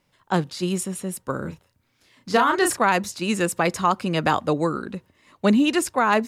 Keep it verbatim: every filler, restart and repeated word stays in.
of Jesus's birth. John describes Jesus by talking about the Word. When he describes